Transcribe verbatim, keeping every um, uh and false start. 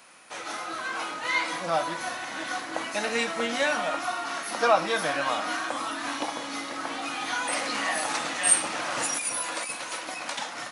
啊，你跟那个不一样啊，这老天爷买的嘛。